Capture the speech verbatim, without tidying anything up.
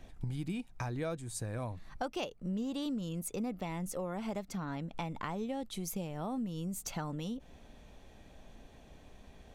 미리 알려주세요. Okay, 미리 means in advance or ahead of time, and 알려주세요 means tell me.